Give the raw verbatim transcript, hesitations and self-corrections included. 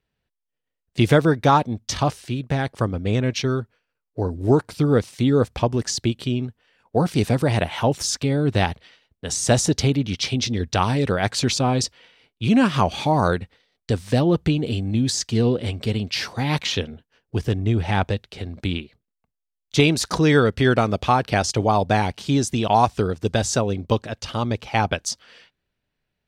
If you've ever gotten tough feedback from a manager or worked through a fear of public speaking, or if you've ever had a health scare that necessitated you changing your diet or exercise, you know how hard developing a new skill and getting traction with a new habit can be. James Clear appeared on the podcast a while back. He is the author of the best-selling book, Atomic Habits.